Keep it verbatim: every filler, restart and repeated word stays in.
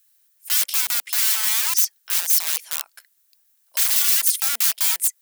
From K D P A News, I'm Sully Thok. Over the last few decades,